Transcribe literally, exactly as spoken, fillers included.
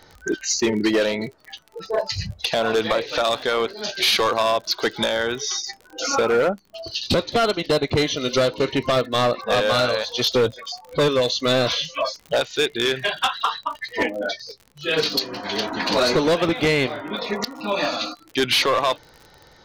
It seemed to be getting countered by Falco with short hops, quick nairs, et cetera. That's gotta be dedication to drive fifty-five mile, uh, yeah. miles just to play a little Smash. That's it, dude. It's the love of the game. Good short hop